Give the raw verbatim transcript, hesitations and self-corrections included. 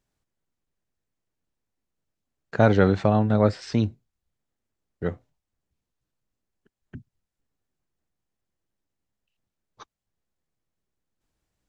Cara, já ouvi falar um negócio assim. Já.